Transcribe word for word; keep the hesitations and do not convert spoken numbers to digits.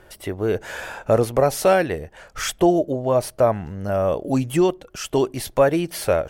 вы разбросали, что у вас там уйдет, что испарится,